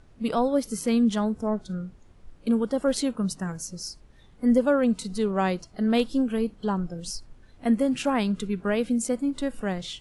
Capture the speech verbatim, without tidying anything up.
Be always the same John Thornton, in whatever circumstances, endeavouring to do right and making great blunders, and then trying to be brave in setting to afresh